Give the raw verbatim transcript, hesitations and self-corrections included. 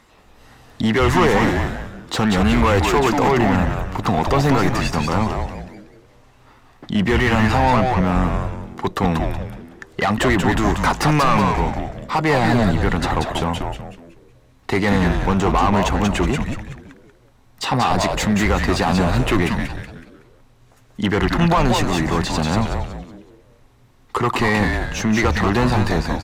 이별 후에 전 연인과의 추억을 떠올리면 보통 어떤 생각이 드시던가요? 이별이라는 상황을 보면 보통 양쪽이 모두 같은 마음으로 합의해야 하는 이별은 잘 없죠. 대개는 먼저 마음을 접은 쪽이 차마 아직 준비가 되지 않은 한쪽에게 이별을 통보하는 식으로 이루어지잖아요. 그렇게 준비가 덜 된 상태에서